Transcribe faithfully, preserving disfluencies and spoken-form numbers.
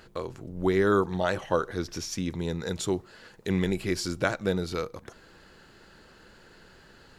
of where my heart has deceived me. And, and so in many cases, that then is a, a